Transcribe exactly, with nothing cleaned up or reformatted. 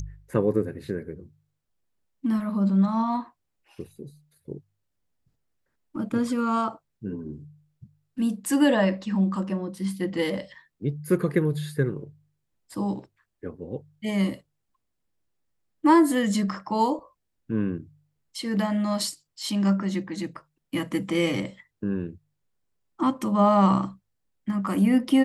サボってたりしてたけど。なるほどな。そうそうそう。私はうん。みっつぐらい基本掛け持ちしてて、みっつ掛け持ちしてるのそやば。う。で、まず塾講、うん。集団のし進学塾塾やってて、うん。あとは、なんか有給